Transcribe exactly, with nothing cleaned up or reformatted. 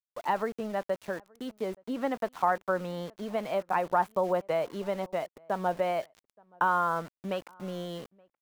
everything that the church teaches, even if it's hard for me, even if I wrestle with it, even if it, some of it um, makes me